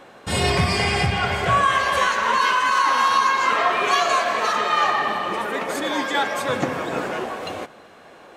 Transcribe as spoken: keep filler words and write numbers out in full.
Jackson.